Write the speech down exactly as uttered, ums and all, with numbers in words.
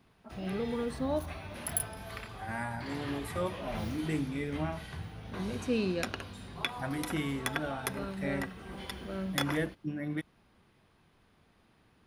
Lomonosov. À, Lomonosov ở Mỹ Đình ấy đúng không? Ở Mỹ Trì ạ. À, Mỹ Trì đúng rồi. Vâng, ok. Vâng. Anh biết, anh biết.